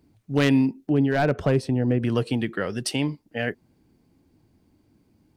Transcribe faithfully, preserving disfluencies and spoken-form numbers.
when when you're at a place and you're maybe looking to grow the team,